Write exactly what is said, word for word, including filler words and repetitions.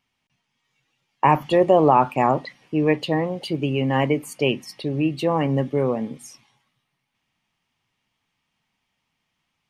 After the lockout, he returned to the United States to rejoin the Bruins.